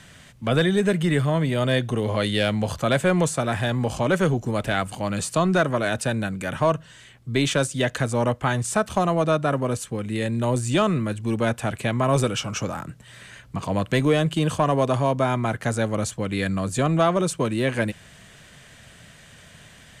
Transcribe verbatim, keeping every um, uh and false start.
به دلیل درگیری ها میان گروه های مختلف مسلح مخالف حکومت افغانستان در ولایت ننگرهار، بیش از هزار و پانصد خانواده در ولسوالی نازیان مجبور به ترک منازلشان شدند. مقامات میگویند که این خانواده ها به مرکز ولسوالی نازیان و ولسوالی غنی